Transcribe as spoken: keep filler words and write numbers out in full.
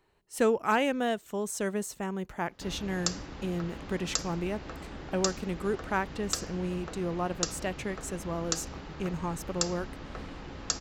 So I am a full-service family practitioner in British Columbia. I work in a group practice, and we do a lot of obstetrics as well as in-hospital work.